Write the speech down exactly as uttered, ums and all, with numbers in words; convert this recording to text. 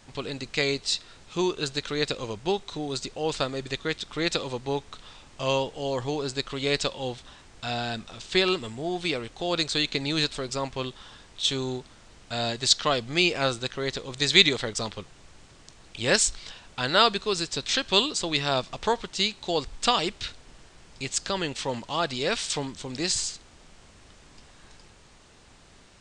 indicate who is the creator of a book, who is the author, maybe the creator of a book, or, or who is the creator of um, a film, a movie, a recording. So you can use it, for example, to uh, describe me as the creator of this video, for example. Yes. And now because it's a triple, so we have a property called type. It's coming from R D F, from from this